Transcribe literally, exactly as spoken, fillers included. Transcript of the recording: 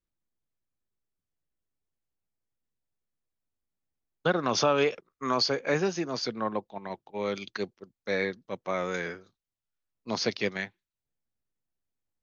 Pero no sabe, no sé, ese sí no sé, no lo conozco, el que pe- el papá de, no sé quién es.